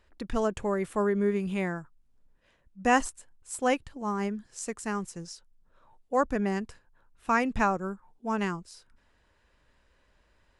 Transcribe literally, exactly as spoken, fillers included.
depilatory for removing hair. Best slaked lime, six ounces. Orpiment, fine powder, one ounce.